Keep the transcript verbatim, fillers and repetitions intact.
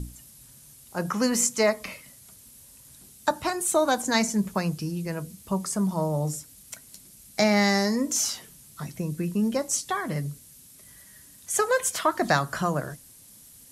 a glue stick, a pencil that's nice and pointy. You're going to poke some holes, and I think we can get started. So let's talk about color.